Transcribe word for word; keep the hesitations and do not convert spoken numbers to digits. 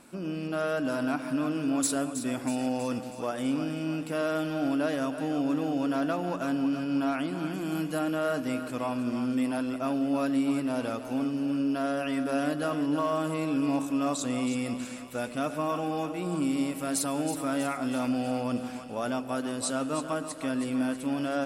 إنا لنحن المسبحون وإن كانوا ليقولون لو أن عندنا ذكرا من الأولين لكنا عباد الله المخلصين فكفروا به فسوف يعلمون ولقد سبقت كلمتنا